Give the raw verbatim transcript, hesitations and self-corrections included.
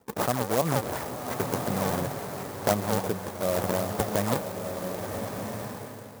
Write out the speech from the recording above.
Самое главное, что там будет конец.